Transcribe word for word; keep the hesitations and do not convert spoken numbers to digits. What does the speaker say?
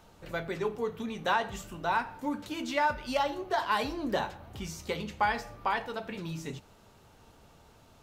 que vai perder a oportunidade de estudar, por que diabo? E ainda, ainda que, que a gente parta da premissa de